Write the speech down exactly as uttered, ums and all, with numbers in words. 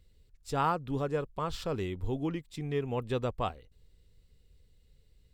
চা দুহাজার পাঁচ সালে ভৌগোলিক চিহ্নের মর্যাদা পায়।